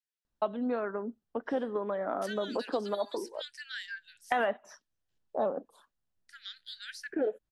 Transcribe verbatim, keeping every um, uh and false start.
Ya bilmiyorum. Bakarız ona ya. Na- Tamamdır. O Bakalım ne zaman onu yapalım. spontane ayarlarız. Evet. Evet. Olur. Bakarız.